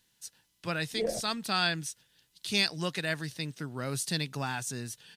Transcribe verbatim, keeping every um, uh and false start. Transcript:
but I think yeah. sometimes you can't look at everything through rose-tinted glasses.